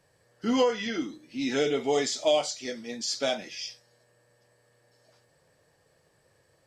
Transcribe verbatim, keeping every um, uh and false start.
"Who are you?" he heard a voice ask him in Spanish.